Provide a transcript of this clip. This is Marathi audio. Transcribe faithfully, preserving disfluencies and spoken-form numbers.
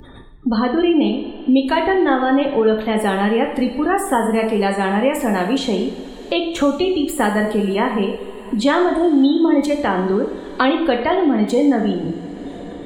भादुरीने मिकाटन नावाने ओळखल्या जाणाऱ्या त्रिपुरात साजऱ्या केल्या जाणाऱ्या सणाविषयी एक छोटी टीप सादर केली आहे, ज्यामध्ये मी म्हणजे तांदूळ आणि कटल म्हणजे नवीन.